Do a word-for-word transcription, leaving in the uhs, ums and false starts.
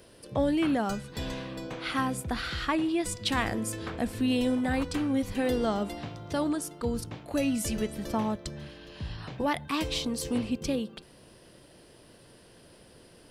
Only love has the highest chance of reuniting with her love. Thomas goes crazy with the thought. What actions will he take?